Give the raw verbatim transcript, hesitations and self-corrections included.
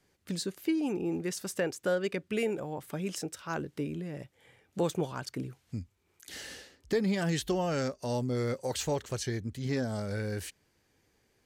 filosofien i en vis forstand stadigvæk er blind over for helt centrale dele af vores moralske liv. Hmm. Den her historie om øh, Oxford-kvartetten, de her øh,